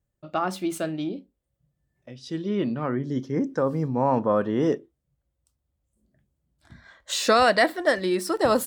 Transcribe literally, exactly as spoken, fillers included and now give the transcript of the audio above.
a bus recently? Actually, not really. Can you tell me more about it? Sure, definitely. So there was